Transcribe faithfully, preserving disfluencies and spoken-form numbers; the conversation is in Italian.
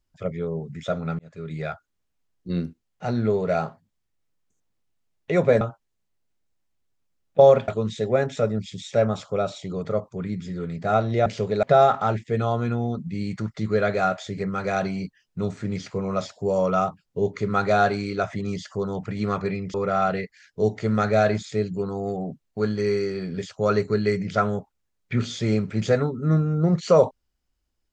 proprio diciamo una mia teoria. Mm. Allora, io penso porta a conseguenza di un sistema scolastico troppo rigido in Italia, penso che la realtà al fenomeno di tutti quei ragazzi che magari non finiscono la scuola o che magari la finiscono prima per imparare o che magari scelgono quelle, le scuole, quelle diciamo più semplici. Cioè, non, non- non so